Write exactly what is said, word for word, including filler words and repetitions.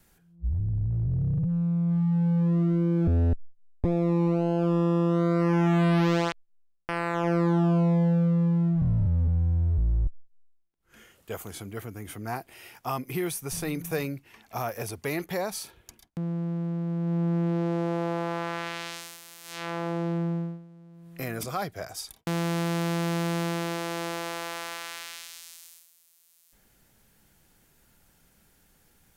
Definitely some different things from that. Um, here's the same thing uh, as a bandpass. And as a high pass.